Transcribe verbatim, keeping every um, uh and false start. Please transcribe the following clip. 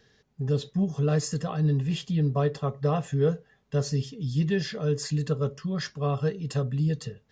Das Buch leistete einen wichtigen Beitrag dafür, dass sich Jiddisch als Literatursprache etablierte.